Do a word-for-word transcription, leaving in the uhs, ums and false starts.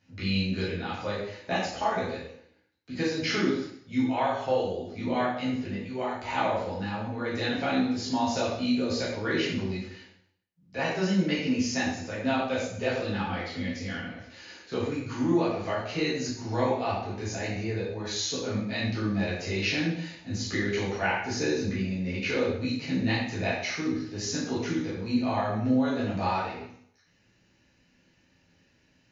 being good enough. Like that's part of it. Because in truth, you are whole, you are infinite, you are powerful. Now, when we're identifying with the small self ego separation belief, that doesn't even make any sense. It's like, no, that's definitely not my experience here on earth. So if we grew up, if our kids grow up with this idea that we're so, um, and through meditation and spiritual practices and being in nature, like we connect to that truth, the simple truth that we are more than a body.